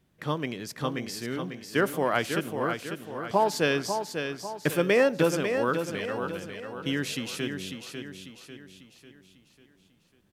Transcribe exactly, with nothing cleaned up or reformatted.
Coming is coming soon. Coming Therefore, I shouldn't work. Should Paul says, Paul says, if a man doesn't work, man or woman, he or she should.